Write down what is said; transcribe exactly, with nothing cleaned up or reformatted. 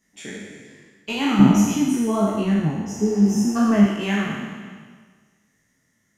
Animals, kids love animals. There's so many animals.